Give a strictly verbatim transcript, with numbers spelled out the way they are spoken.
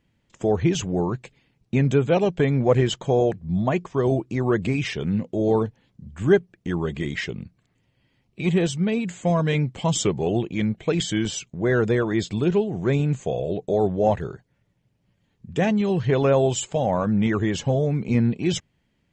for his work in developing what is called micro-irrigation or drip irrigation. It has made farming possible in places where there is little rainfall or water. Daniel Hillel's farm near his home in Israel